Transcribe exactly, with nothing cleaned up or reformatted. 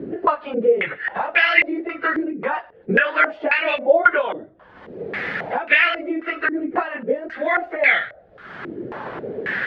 fucking game. How badly do you think they're gonna gut Middle-earth Shadow of Mordor? How badly do you think they're gonna cut Advanced Warfare?